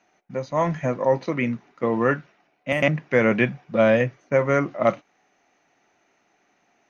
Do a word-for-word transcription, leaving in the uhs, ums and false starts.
The song has also been covered and parodied by several artists.